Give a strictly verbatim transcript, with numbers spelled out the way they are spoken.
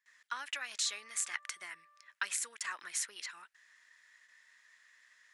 After I had shown the step to them, I sought out my sweetheart.